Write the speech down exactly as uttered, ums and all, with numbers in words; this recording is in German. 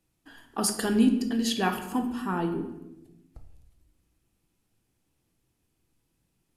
Aus Granit an die Schlacht von Paju.